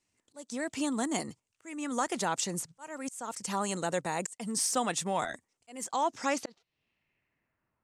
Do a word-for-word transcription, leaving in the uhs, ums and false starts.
Like European linen, premium luggage options, buttery soft Italian leather bags, and so much more. And is all priced at